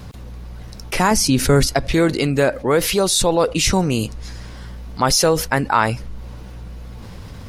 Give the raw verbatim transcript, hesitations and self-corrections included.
Cassie first appeared in the Raphael solo issue Me, Myself and I.